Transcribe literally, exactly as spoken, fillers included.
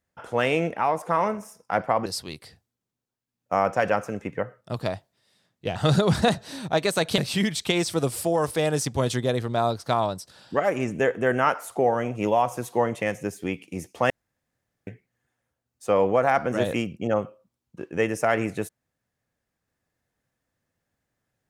playing Alex Collins. I probably this week. Uh, Ty Johnson and P P R. Okay. Yeah. I guess I can't huge case for the four fantasy points you're getting from Alex Collins. Right. He's they're they're not scoring. He lost his scoring chance this week. He's playing. So what happens right. if he, you know, th- they decide he's just